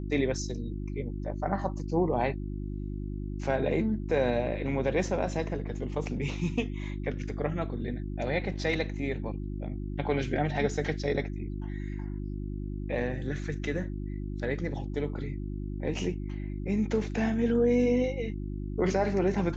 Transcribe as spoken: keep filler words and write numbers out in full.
لي بس الكريم وبتاع، فانا حطيته له عادي. فلقيت مم. آه، المدرسه بقى ساعتها اللي كانت في الفصل دي كانت بتكرهنا كلنا، او هي كانت شايله كتير برضه، فاهم؟ احنا كناش بنعمل حاجه بس هي كانت شايله كتير. آه لفت كده فلقيتني بحط له كريم، قالت لي انتوا بتعملوا ايه؟ ومش عارف، ولقيتها